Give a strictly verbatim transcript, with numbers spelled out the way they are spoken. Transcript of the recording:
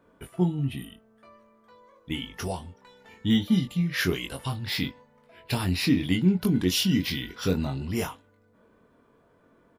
风雨。李庄以一滴水的方式展示灵动的气质和能量。